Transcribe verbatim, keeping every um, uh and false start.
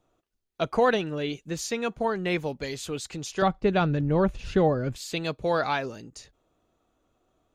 Accordingly, the Singapore Naval Base was constructed on the north shore of Singapore Island.